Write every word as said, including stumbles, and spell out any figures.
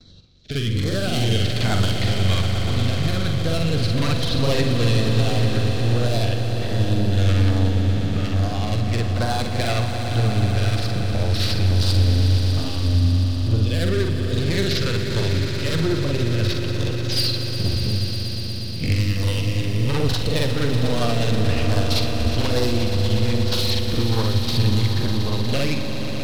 Take care of your hammock, Emma. I haven't done as much lately as I regret, and um, I'll get back out during basketball season. Um, with every, here's the thing, everybody has kids. And most everyone has played youth sports, and you can relate